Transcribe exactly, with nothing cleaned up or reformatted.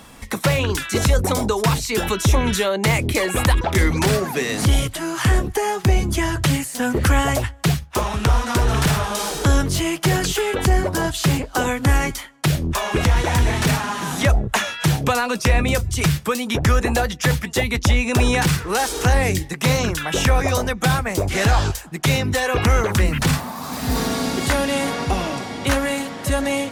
caffeine 지질통도 없이 보충전해 Can't stop your moving 지루함 따윈 여기선 crime Oh no no no no 움직여 쉴 틈 없이 all night Oh yeah yeah yeah yeah Yup 뻔한 건 재미없지 분위기 good 에너지 트리플 즐겨 지금이야 Let's play the game I'll show you 오늘 밤에 Get up 느낌대로 grooving Tune in, oh, 이리 to me